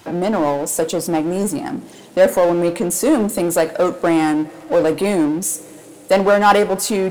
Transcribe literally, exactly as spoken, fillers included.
minerals such as magnesium. Therefore, when we consume things like oat bran or legumes, then we're not able to